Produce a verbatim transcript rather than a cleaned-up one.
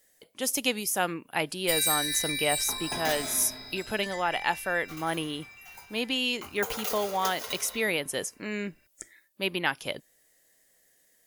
Just to give you some ideas on some gifts, because you're putting a lot of effort, money. Maybe your people want experiences. Mm, maybe not kids.